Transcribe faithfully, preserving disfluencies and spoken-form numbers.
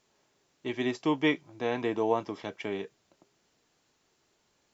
if it is too big then they don't want to capture it